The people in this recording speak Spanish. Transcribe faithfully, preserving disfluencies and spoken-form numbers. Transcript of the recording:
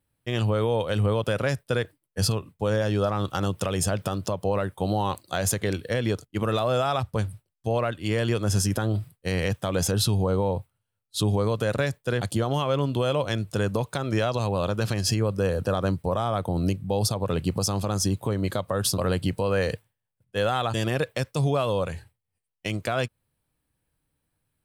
en el juego, el juego terrestre. Eso puede ayudar a, a neutralizar tanto a Pollard como a, a Ezekiel Elliott. Y por el lado de Dallas, pues Pollard y Elliott necesitan eh, establecer su juego, su juego terrestre. Aquí vamos a ver un duelo entre dos candidatos a jugadores defensivos de, de la temporada, con Nick Bosa por el equipo de San Francisco y Micah Parsons por el equipo de, de Dallas. Tener estos jugadores en cada equipo